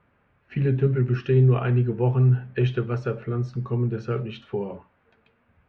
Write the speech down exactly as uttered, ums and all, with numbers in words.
Viele Tümpel bestehen nur einige Wochen, echte Wasserpflanzen kommen deshalb nicht vor.